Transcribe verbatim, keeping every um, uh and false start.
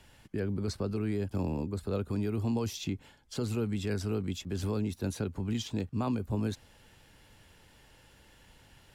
jakby gospodaruje tą gospodarką nieruchomości, co zrobić, jak zrobić, by zwolnić ten cel publiczny. Mamy pomysł.